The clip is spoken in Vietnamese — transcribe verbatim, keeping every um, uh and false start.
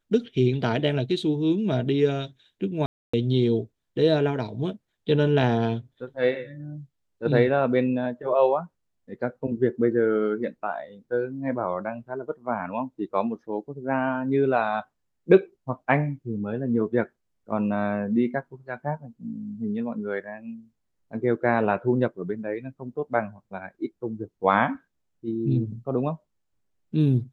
Đức hiện tại đang là cái xu hướng mà đi uh, nước ngoài nhiều để uh, lao động á, cho nên là tôi thấy tôi ừ, thấy là bên ờ, châu Âu á, thì các công việc bây giờ hiện tại tớ nghe bảo đang khá là vất vả đúng không? Chỉ có một số quốc gia như là Đức hoặc Anh thì mới là nhiều việc, còn à, đi các quốc gia khác thì hình như mọi người đang đang kêu ca là thu nhập ở bên đấy nó không tốt bằng hoặc là ít công việc quá, thì ừ, có đúng không? ừ.